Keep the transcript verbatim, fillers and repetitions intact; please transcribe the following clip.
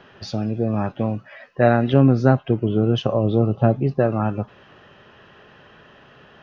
رسانی به مردم در انجام ضبط و گزارش آزار و تبعیض در محل